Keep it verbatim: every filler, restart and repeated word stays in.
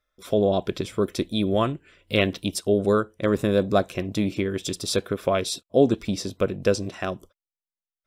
follow up, it is rook to e one, and it's over. Everything that black can do here is just to sacrifice all the pieces, but it doesn't help.